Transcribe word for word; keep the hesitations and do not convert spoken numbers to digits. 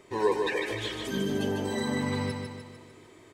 Rotate.